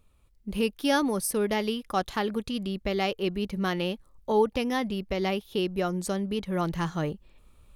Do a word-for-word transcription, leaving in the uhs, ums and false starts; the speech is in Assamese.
ঢেকীয়া, মচুৰ দালি, কঁঠালগুটি দি পেলাই এবিধ মানে ঔটেঙা দি পেলাই সেই ব্যঞ্জনবিধ ৰন্ধা হয়